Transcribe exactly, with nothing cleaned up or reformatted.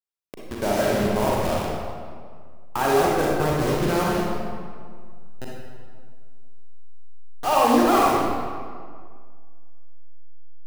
I like the point of now. Oh no!